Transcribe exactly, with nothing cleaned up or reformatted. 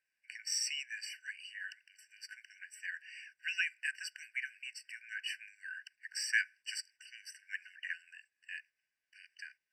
You can see this right here in both of those components there. Really, at this point, we don't need to do much more except just close the window down that, that popped up